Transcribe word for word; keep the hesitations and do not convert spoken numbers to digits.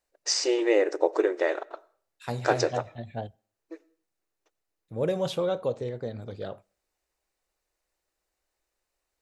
C メールとか送るみたいなはいはいはい感じだった。はいはい。俺も小学校低学年の時は